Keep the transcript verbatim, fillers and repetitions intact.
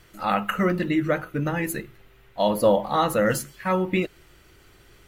are currently recognized, although others have been